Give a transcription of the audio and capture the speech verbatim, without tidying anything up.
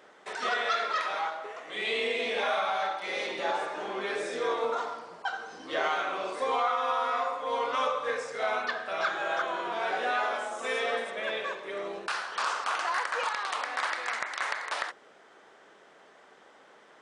Mira que ya oscureció, ya los guajolotes cantan, la luna ya se metió.